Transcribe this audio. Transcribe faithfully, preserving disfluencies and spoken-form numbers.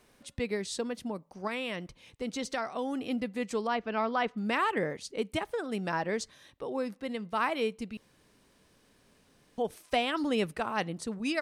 much bigger, so much more grand than just our own individual life. And our life matters. It definitely matters. But we've been invited to be a whole family of God. And so we are